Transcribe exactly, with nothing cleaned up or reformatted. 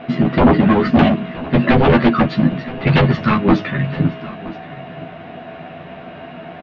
to the North Main and every other continent to get the Star Wars characters.